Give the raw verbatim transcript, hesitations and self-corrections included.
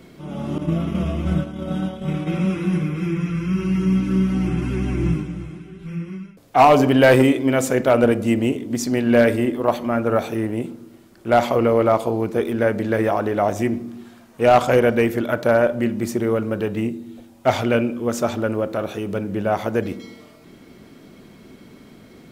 أعوذ بالله من الشيطان الرجيم بسم الله الرحمن الرحيم لا حول ولا قوة إلا بالله العلي العظيم يا خير ضيف الأتى بالبشر والمدد أهلا وسهلا وترحيبا بلا حدد